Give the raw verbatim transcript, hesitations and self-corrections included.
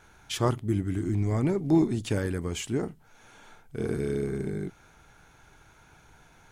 Şark Bülbülü ünvanı bu hikayeyle başlıyor. Ee,